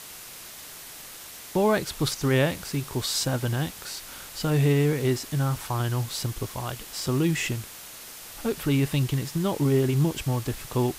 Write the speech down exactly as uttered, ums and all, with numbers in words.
four x plus three x equals seven x, so here it is in our final simplified solution. Hopefully you're thinking it's not really much more difficult